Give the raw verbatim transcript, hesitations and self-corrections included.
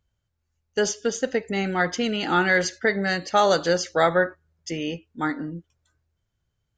The specific name "martini" honors primatologist Robert D. Martin.